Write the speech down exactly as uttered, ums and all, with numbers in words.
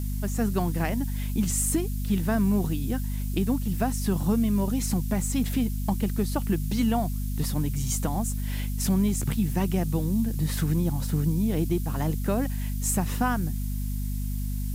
ça se gangrène, il sait qu'il va mourir et donc il va se remémorer son passé, il fait en quelque sorte le bilan de son existence, son esprit vagabonde de souvenir en souvenir, aidé par l'alcool, sa femme